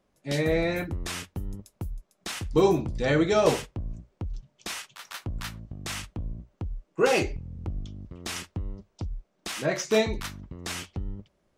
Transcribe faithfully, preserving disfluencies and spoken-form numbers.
And boom, there we go. Great. Next thing,